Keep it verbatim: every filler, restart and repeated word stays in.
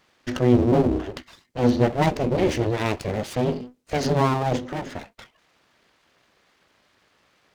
movement is that recognition accuracy is more or less perfect.